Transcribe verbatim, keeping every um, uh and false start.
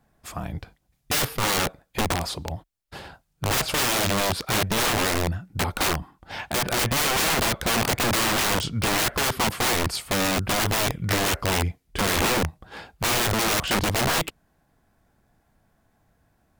find, if not impossible. That's why I use idea rain dot com. At idea rain dot com, I can download directly from France for delivery directly to my home. They have new auctions of the week.